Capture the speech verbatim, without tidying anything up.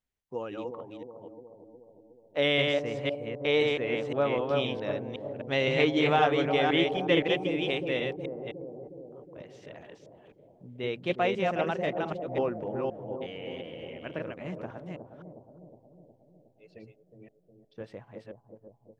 Ese, ese, ese, huevo, Kinder. Me dejé llevar porque vi Kinder Bueno y dije, no puede ser. ¿De qué país es la marca de coches Volvo? Eh, Berta, creo que es esta, ¿eh? Suecia, ese.